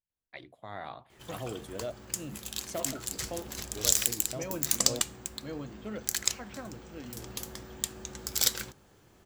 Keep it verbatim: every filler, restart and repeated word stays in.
哪一块儿啊？然后我觉得，嗯，相互补充，我觉得可以相互补充。没有问题，没有问题，就是他这样的是有。